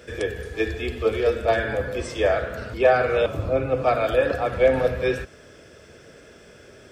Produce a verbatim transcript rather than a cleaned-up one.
de tip real-time P C R, iar în paralel avem test